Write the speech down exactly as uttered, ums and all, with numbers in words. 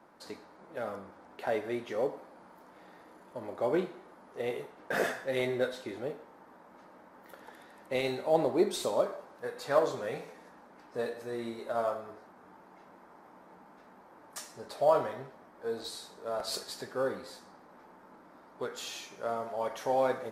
um, K V job on my gobby, and, and excuse me, and on the website it tells me that the um, the timing is uh, six degrees, which um, I tried and